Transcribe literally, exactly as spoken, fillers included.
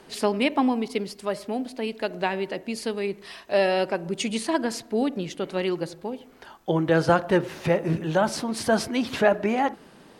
В Псалме, по-моему, семьдесят восьмом стоит, как Давид описывает äh, как бы чудеса Господни, что творил Господь. Und er sagte, lass uns das nicht verbergen.